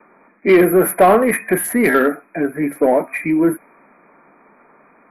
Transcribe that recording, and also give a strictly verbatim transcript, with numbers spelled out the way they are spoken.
He is astonished to see her, as he thought she was